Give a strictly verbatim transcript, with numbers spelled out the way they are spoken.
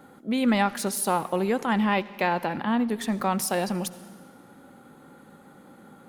Viime jaksossa oli jotain häikkää tämän äänityksen kanssa ja semmoista